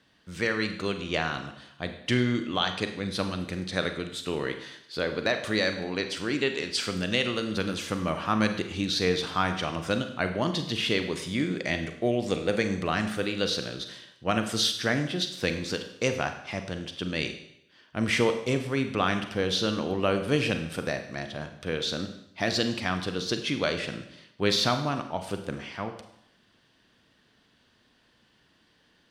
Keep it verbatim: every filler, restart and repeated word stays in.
Very good yarn. I do like it when someone can tell a good story. So with that preamble, let's read it. It's from the Netherlands and it's from Mohammed. He says, "Hi Jonathan, I wanted to share with you and all the Living Blindfully listeners one of the strangest things that ever happened to me. I'm sure every blind person, or low vision for that matter, person, has encountered a situation where someone offered them help